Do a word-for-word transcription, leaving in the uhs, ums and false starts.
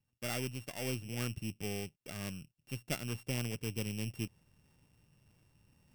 but I would just always warn people um, just to understand what they're getting into.